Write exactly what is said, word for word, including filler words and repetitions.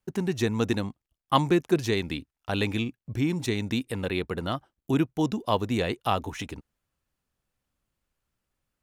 അദ്ദേഹത്തിന്റെ ജന്മദിനം അംബേദ്കർ ജയന്തി അല്ലെങ്കിൽ ഭീം ജയന്തി എന്നറിയപ്പെടുന്ന ഒരു പൊതു അവധിയായി ആഘോഷിക്കുന്നു.